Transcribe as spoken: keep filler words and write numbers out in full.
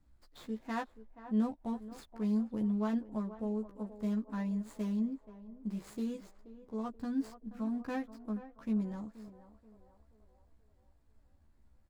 should have no offspring when one or both of them are insane, diseased, gluttons, drunkards, or criminals.